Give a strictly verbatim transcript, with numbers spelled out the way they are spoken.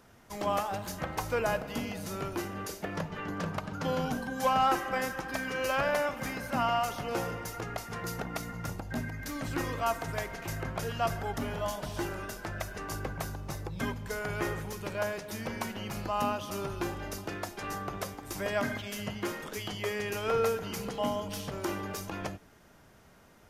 Te la disent. Pourquoi peins-tu leur visage toujours avec la peau blanche? Nos cœurs voudraient une image vers qui prier le dimanche.